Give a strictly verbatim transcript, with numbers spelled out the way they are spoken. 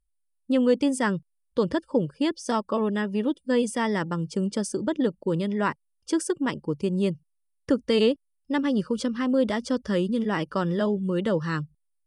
Nhiều người tin rằng tổn thất khủng khiếp do coronavirus gây ra là bằng chứng cho sự bất lực của nhân loại trước sức mạnh của thiên nhiên. Thực tế, năm hai nghìn không trăm hai mươi đã cho thấy nhân loại còn lâu mới đầu hàng.